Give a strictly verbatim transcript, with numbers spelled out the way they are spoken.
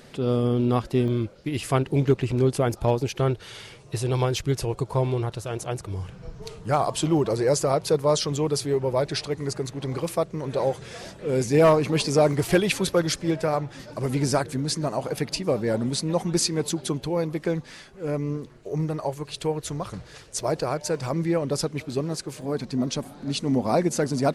Äh, nach dem, wie ich fand, unglücklichen null zu eins Pausenstand ist er nochmal ins Spiel zurückgekommen und hat das eins eins gemacht. Ja, absolut. Also erste Halbzeit war es schon so, dass wir über weite Strecken das ganz gut im Griff hatten und auch äh, sehr, ich möchte sagen, gefällig Fußball gespielt haben. Aber wie gesagt, wir müssen dann auch effektiver werden. Wir müssen noch ein bisschen mehr Zug zum Tor entwickeln, ähm, um dann auch wirklich Tore zu machen. Zweite Halbzeit haben wir, und das hat mich besonders gefreut, hat die Mannschaft nicht nur Moral gezeigt, sondern sie hat